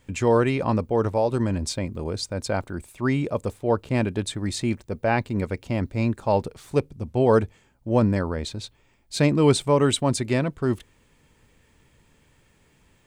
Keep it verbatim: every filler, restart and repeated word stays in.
Majority on the Board of Aldermen in Saint Louis. That's after three of the four candidates who received the backing of a campaign called Flip the Board won their races. Saint Louis voters once again approved